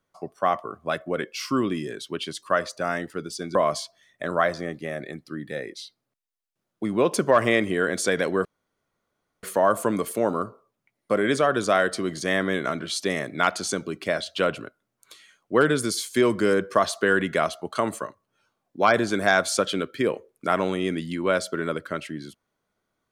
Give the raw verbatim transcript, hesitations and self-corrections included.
proper, like what it truly is, which is Christ dying for the sins of the cross and rising again in three days. We will tip our hand here and say that we're far from the former, but it is our desire to examine and understand, not to simply cast judgment. Where does this feel-good prosperity gospel come from? Why does it have such an appeal, not only in the U S, but in other countries as well?